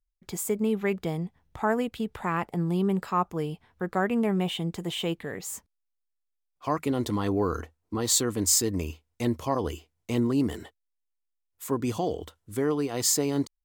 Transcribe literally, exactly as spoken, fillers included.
to Sidney Rigdon, Parley P. Pratt and Lehman Copley, regarding their mission to the Shakers. Hearken unto my word, my servants Sidney, and Parley, and Lehman. For behold, verily I say unto